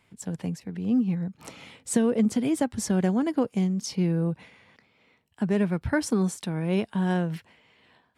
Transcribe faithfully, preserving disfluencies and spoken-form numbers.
So thanks for being here. So in today's episode, I want to go into a bit of a personal story of